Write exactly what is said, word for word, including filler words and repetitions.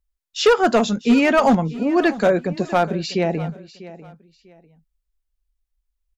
Sjoch it as in eare om in goede keuken te fabrisearjen.